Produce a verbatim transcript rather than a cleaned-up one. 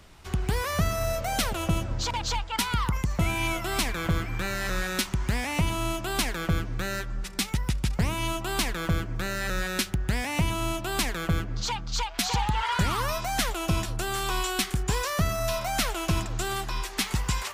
Check, check it out. Check, check, check it out.